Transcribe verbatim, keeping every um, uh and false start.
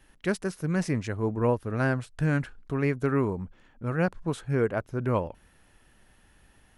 Just as the messenger who brought the lamps turned to leave the room, a rap was heard at the door.